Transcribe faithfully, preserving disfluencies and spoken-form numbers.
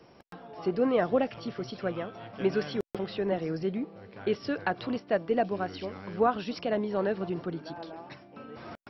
C'est donner un rôle actif aux citoyens, mais aussi aux fonctionnaires et aux élus, et ce, à tous les stades d'élaboration, voire jusqu'à la mise en œuvre d'une politique.